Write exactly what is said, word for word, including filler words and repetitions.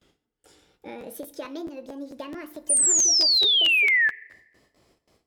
Euh, c'est ce qui amène bien évidemment à cette grande réflexion aussi.